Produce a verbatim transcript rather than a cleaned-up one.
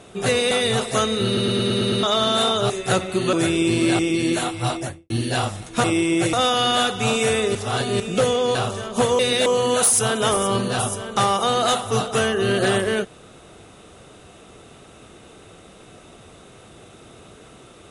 दो हो सलाम आप पर